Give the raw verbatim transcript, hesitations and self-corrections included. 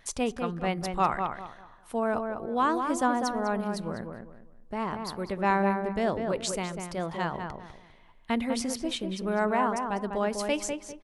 stake on Ben's part, for while his eyes were on his work, Babs were devouring the bill which Sam still held, and her suspicions were aroused by the boys' faces.